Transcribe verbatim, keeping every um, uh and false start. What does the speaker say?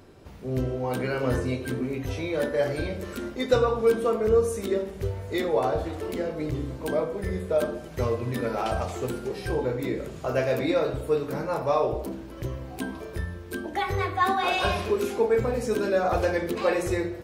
uma gramazinha aqui bonitinha, a terrinha, e tava comendo sua melancia. Eu acho que a Mindy ficou mais bonita. Não, tô brincando, a, a sua ficou show, Gabi. A da Gabi ó, foi do carnaval. O carnaval é... As coisas ficou bem parecidas, né? A da Gabi parecia